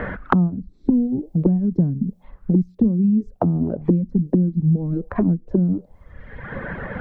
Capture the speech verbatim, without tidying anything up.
Uh, so well done. The stories are there to build moral character,